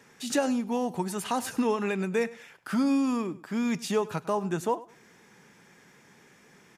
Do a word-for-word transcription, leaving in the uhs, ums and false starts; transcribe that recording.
시장이고 거기서 사선 의원을 했는데 그, 그 지역 가까운 데서